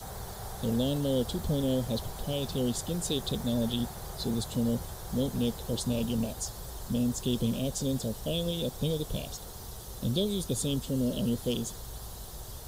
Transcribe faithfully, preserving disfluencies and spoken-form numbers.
Their Lawnmower two point oh has proprietary skin-safe technology, so this trimmer won't nick or snag your nuts. Manscaping accidents are finally a thing of the past. And don't use the same trimmer on your face.